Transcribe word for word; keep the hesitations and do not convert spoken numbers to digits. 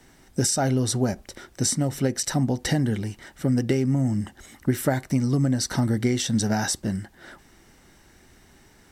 The silos wept, the snowflakes tumbled tenderly from the day moon, refracting luminous congregations of aspen.